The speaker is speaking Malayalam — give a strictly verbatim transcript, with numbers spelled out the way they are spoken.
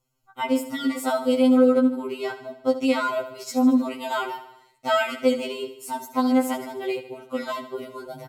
അടിസ്ഥാന സൗകര്യങ്ങളോടും കൂടിയ മുപ്പത്തിയാറ് വിശ്രമ മുറികളാണ് താഴത്തെ നിലയിൽ സംസ്ഥാന സംഘങ്ങളെ ഉൾക്കൊള്ളാൻ ഒരുങ്ങുന്നത്.